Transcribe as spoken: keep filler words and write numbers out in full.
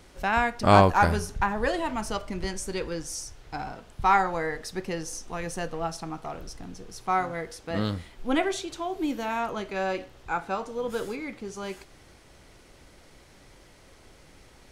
fact. Oh, I, okay. I was I really had myself convinced that it was uh, fireworks because, like I said, the last time I thought it was guns, it was fireworks. But mm. whenever she told me that, like, uh, I felt a little bit weird because, like,